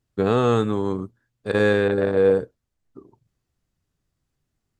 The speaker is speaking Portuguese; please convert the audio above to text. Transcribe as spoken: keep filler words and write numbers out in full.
Gano, é,